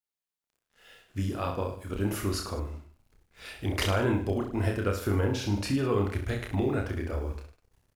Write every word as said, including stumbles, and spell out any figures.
Wie aber über den Fluss kommen? In kleinen Booten hätte das für Menschen, Tiere und Gepäck Monate gedauert.